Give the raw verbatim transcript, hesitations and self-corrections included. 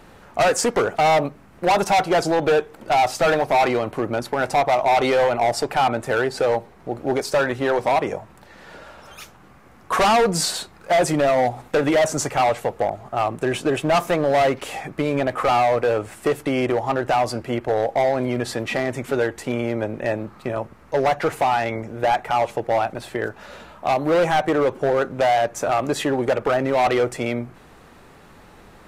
All right, super. Um, wanted to talk to you guys a little bit, uh, starting with audio improvements. We're going to talk about audio and also commentary, so we'll, we'll get started here with audio. Crowds, as you know, they're the essence of college football. Um, there's, there's nothing like being in a crowd of fifty to one hundred thousand people all in unison chanting for their team and, and you know, electrifying that college football atmosphere. I'm really happy to report that um, this year we've got a brand new audio team.